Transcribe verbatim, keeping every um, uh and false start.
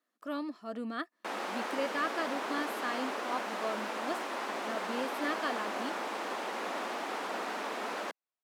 क्रमहरूमा, विक्रेताका रूपमा sign up गर्नुहोस् र बेच्नाका लागि